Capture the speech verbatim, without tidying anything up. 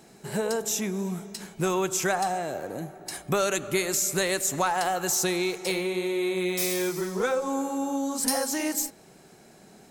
Hurt you, though I tried, but I guess that's why they say every rose has its